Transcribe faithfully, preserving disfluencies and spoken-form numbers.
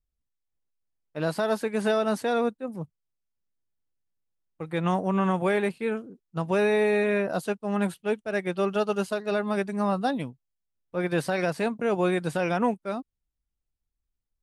El azar hace que se balancea la cuestión, pues, porque no, uno no puede elegir, no puede hacer como un exploit para que todo el rato te salga el arma que tenga más daño. Puede que te salga siempre o puede que te salga nunca,